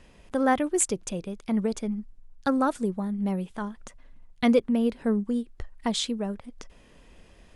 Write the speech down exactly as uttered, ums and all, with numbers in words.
The letter was dictated and written, a lovely one, Mary thought, and it made her weep as she wrote it.